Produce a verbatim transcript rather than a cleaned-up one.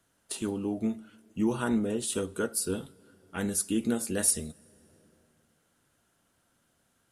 Theologen Johann Melchior Götze, eines Gegners Lessings.